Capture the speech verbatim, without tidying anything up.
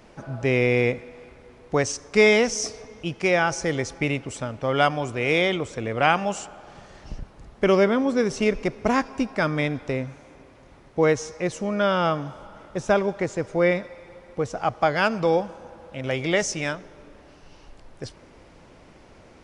de, pues, qué es y qué hace el Espíritu Santo. Hablamos de Él, lo celebramos, pero debemos de decir que prácticamente, pues, es una, es algo que se fue, pues, apagando en la Iglesia.